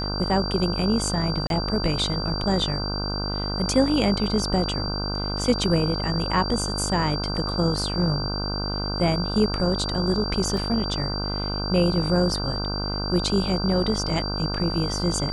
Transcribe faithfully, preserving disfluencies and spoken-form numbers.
without giving any sign of approbation or pleasure, until he entered his bedroom, situated on the opposite side to the closed room. Then he approached a little piece of furniture made of rosewood, which he had noticed at a previous visit.